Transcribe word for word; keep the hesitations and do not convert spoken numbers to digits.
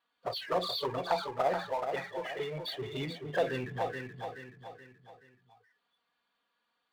Das Schloss sowie weitere Objekte stehen zudem unter Denkmal.